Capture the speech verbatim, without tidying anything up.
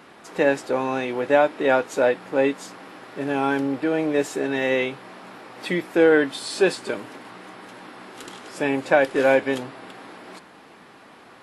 test only without the outside plates, and I'm doing this in a two-thirds system, same type that I've been